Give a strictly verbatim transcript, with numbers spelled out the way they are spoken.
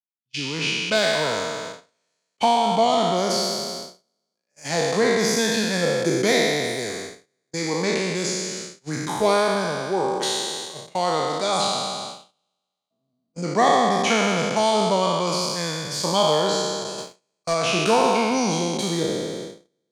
Jewish background. Paul and Barnabas had great dissension in a debate. They were making this requirement of works a part of the gospel. And the brethren determined that Paul and Barnabas and some others uh, should go to Jerusalem to the